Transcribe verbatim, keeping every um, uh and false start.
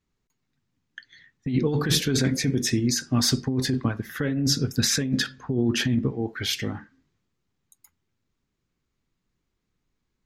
The orchestra's activities are supported by the Friends of the Saint Paul Chamber Orchestra.